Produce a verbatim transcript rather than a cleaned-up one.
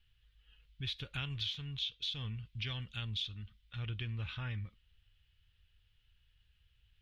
Mister Anderson's son, John Anson, had it in the Heimat.